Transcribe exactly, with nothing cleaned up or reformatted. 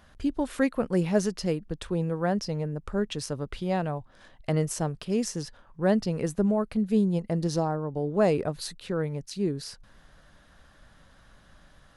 People frequently hesitate between the renting and the purchase of a piano, and in some cases, renting is the more convenient and desirable way of securing its use.